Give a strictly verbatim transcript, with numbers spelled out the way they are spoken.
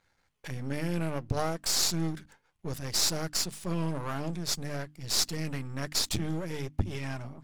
A man in a black suit with a saxophone around his neck is standing next to a piano.